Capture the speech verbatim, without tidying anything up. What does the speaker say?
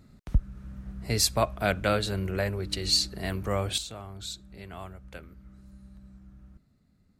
He spoke a dozen languages and wrote songs in honor of them.